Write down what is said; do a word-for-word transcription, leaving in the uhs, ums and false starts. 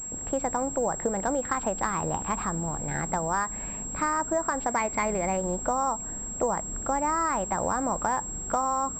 ที่จะต้องตรวจคือมันก็มีค่าใช้จ่ายแหละถ้าทำหมอนะแต่ว่าถ้าเพื่อความสบายใจหรืออะไรอย่างนี้ก็ตรวจก็ได้แต่ว่าหมอก็ก็